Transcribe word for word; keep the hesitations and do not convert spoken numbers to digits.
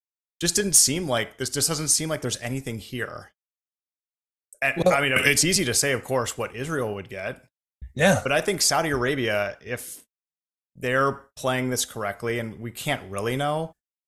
just didn't seem like this. Just doesn't seem like there's anything here. And, well, I mean, it's easy to say, of course, what Israel would get. Yeah. But I think Saudi Arabia, if they're playing this correctly, and we can't really know,